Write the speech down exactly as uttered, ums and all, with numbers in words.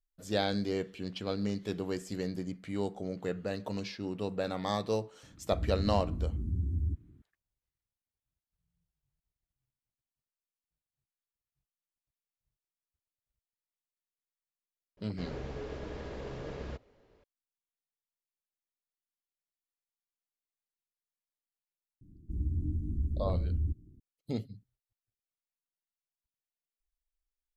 aziende, principalmente dove si vende di più o comunque è ben conosciuto, ben amato, sta più al nord. Mhm. Ovvio.